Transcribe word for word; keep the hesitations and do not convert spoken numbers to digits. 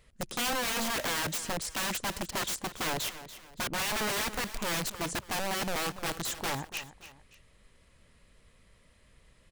The king wisely urged him scarcely to touch the flesh, but while the knife had passed was a thin red mark like a scratch.